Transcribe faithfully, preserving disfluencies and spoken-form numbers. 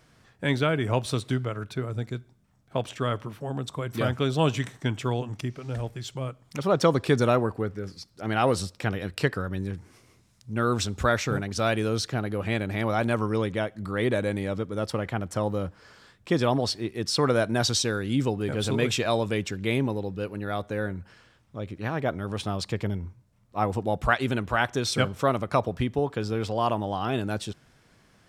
Anxiety helps us do better too. I think it helps drive performance, quite frankly, yeah. as long as you can control it and keep it in a healthy spot. That's what I tell the kids that I work with. Is, I mean, I was kind of a kicker. I mean, nerves and pressure and anxiety, those kind of go hand in hand with. I never really got great at any of it, but that's what I kind of tell the kids. It almost, it's sort of that necessary evil because Absolutely. It makes you elevate your game a little bit when you're out there. And like, yeah, I got nervous when I was kicking in Iowa football, even in practice or yep. in front of a couple people, because there's a lot on the line, and that's just